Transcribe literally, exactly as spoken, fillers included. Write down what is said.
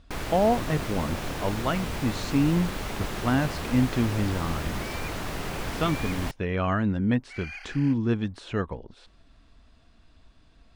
All at once a light is seen to flash into his eyes, sunken as they are in the midst of two livid circles.